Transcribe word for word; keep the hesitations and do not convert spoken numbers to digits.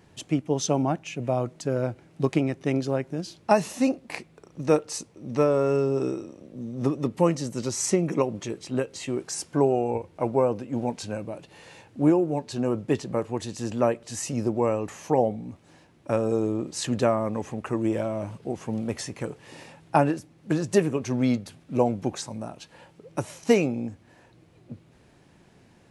people so much about uh, looking at things like this? I think that the, the the point is that a single object lets you explore a world that you want to know about. We all want to know a bit about what it is like to see the world from uh, Sudan or from Korea or from Mexico, and it's but it's difficult to read long books on that. A thing